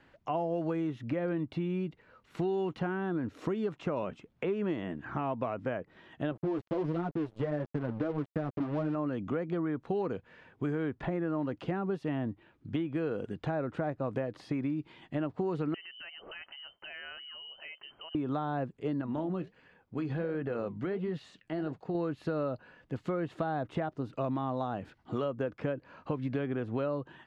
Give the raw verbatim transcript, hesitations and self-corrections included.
always guaranteed, full-time and free of charge. Amen. How about that? And, of course, closing out this jazz to the double champion, the one and only Gregory Porter. We heard Painted on the Canvas and Be Good, the title track of that C D. And, of course, live in the moment, we heard uh, Bridges and, of course, uh, the first five chapters of my life. Love that cut. Hope you dug it as well.